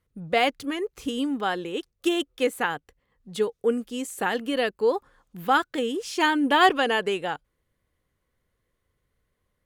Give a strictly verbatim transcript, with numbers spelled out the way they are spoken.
Bat main theme والے cake کے ساتھ جو ان کی سالگرہ کو واقعی شاندار بنا دے گا!